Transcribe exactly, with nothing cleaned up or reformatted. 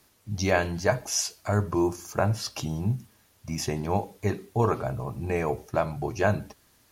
Jean-Jacques Arveuf-Franskin diseñó el órgano neo-flamboyante.